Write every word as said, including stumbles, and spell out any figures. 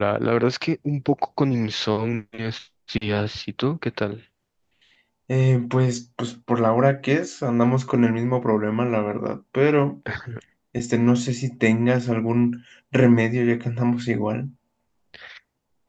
La, la verdad es que un poco con insomnio, sí, así tú, ¿qué tal? Eh, pues, pues por la hora que es, andamos con el mismo problema, la verdad. Pero, este, no sé si tengas algún remedio ya que andamos igual.